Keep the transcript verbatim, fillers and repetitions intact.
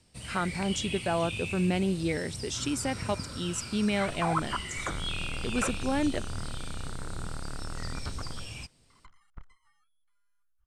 compound she developed over many years that she said helped ease female ailments. It was a blend of